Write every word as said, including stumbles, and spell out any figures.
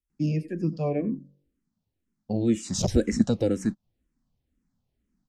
¿Y este Totoro? Uy, ese, ese Totoro se